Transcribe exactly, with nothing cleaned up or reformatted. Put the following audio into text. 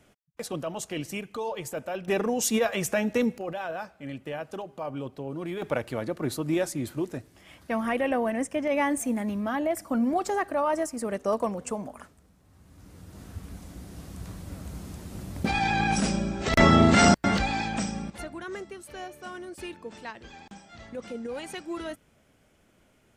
Les contamos que el Circo Estatal de Rusia está en temporada en el Teatro Pablo Tobón Uribe para que vaya por estos días y disfrute. John Jairo, lo bueno es que llegan sin animales, con muchas acrobacias y sobre todo con mucho humor. Seguramente usted ha estado en un circo, claro. Lo que no es seguro es